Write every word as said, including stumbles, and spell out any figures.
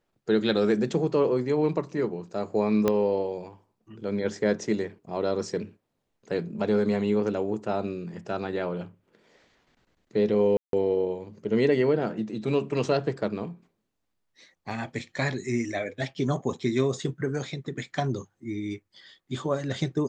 Pero claro, de, de hecho justo hoy día hubo un partido, pues, estaba jugando la Universidad de Chile, ahora recién. Eh, Varios de mis amigos de la U estaban, estaban allá ahora. Pero, pero mira qué buena. Y, y tú no, tú no sabes pescar, ¿no? A pescar, eh, la verdad es que no, pues que yo siempre veo gente pescando y, y joder, la gente